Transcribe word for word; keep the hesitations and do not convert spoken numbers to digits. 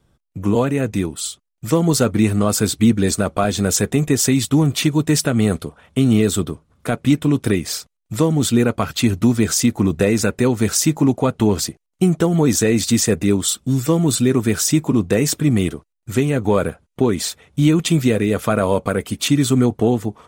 Glória a Deus! Vamos abrir nossas Bíblias na página setenta e seis do Antigo Testamento, em Êxodo, capítulo três. Vamos ler a partir do versículo dez até o versículo quatorze. Então Moisés disse a Deus, vamos ler o versículo dez primeiro. Vem agora, pois, e eu te enviarei a Faraó para que tires o meu povo,